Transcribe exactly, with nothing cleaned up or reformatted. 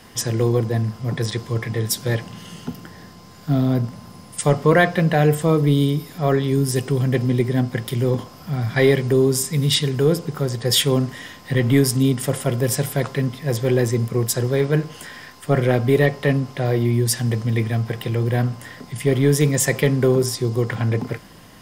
are lower than what is reported elsewhere. Uh, for Poractant alpha, we all use a two hundred milligram per kilo uh, higher dose, initial dose, because it has shown a reduced need for further surfactant as well as improved survival. For uh, Biractant, uh, you use one hundred milligram per kilogram. If you are using a second dose, you go to one hundred per